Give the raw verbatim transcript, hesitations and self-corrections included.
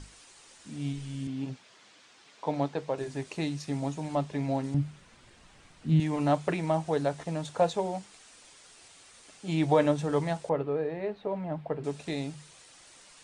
¿Y cómo te parece que hicimos un matrimonio? Y una prima fue la que nos casó. Y bueno, solo me acuerdo de eso, me acuerdo que